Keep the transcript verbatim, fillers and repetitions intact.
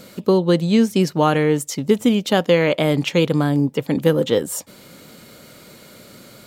People would use these waters to visit each other and trade among different villages.